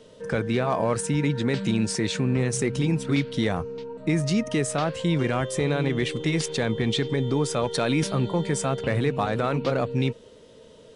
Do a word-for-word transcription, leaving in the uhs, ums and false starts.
कर दिया और सीरीज में तीन से शून्य से क्लीन स्वीप किया। इस जीत के साथ ही विराट सेना ने विश्व टेस्ट चैंपियनशिप में दो सौ चालीस अंकों के साथ पहले पायदान पर अपनी